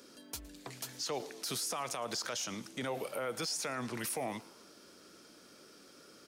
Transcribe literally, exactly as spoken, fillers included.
So, to start our discussion, you know, uh, this term reform